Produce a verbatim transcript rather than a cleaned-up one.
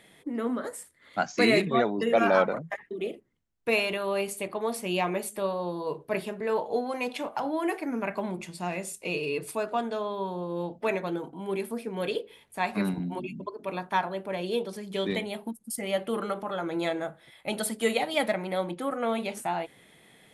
no más. Ah, Pero sí, voy a igual lo buscar, iba la a verdad. poder cubrir. Pero, este, ¿cómo se llama esto? Por ejemplo, hubo un hecho, hubo uno que me marcó mucho, ¿sabes? Eh, fue cuando, bueno, cuando murió Fujimori, ¿sabes? Que murió Mm, como que por la tarde, por ahí. Entonces yo sí. tenía justo ese día turno por la mañana. Entonces yo ya había terminado mi turno, ya estaba.